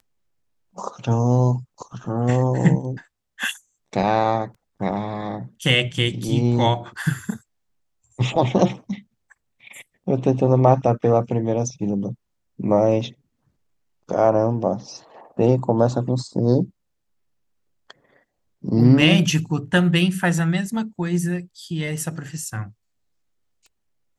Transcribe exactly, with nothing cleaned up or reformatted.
Cro, cro, ca, ca, Que, que, que, qui. có. Eu tentando matar pela primeira sílaba. Mas, caramba. C começa com C. O Hum, médico também faz a mesma coisa que essa profissão.